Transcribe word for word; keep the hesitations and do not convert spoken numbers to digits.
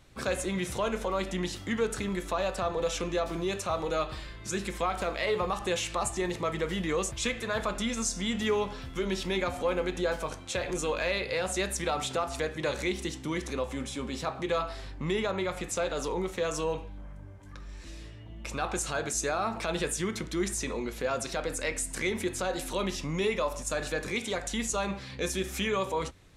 Kreis irgendwie Freunde von euch, die mich übertrieben gefeiert haben oder schon deabonniert haben oder sich gefragt haben, ey, wann macht der Spaß dir nicht mal wieder Videos? Schickt ihnen einfach dieses Video, würde mich mega freuen, damit die einfach checken, so, ey, er ist jetzt wieder am Start, ich werde wieder richtig durchdrehen auf YouTube. Ich habe wieder mega, mega viel Zeit, also ungefähr so knappes halbes Jahr kann ich jetzt YouTube durchziehen ungefähr. Also ich habe jetzt extrem viel Zeit, ich freue mich mega auf die Zeit, ich werde richtig aktiv sein, es wird viel auf euch